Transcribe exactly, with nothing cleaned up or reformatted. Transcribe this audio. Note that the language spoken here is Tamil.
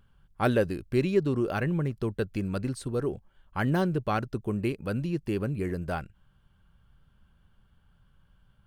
அல்லது பெரியதொரு அரண்மனைத் தோட்டத்தின் மதில் சுவரோ அண்ணாந்து பார்த்துக் கொண்டே வந்தியத்தேவன் எழுந்தான்.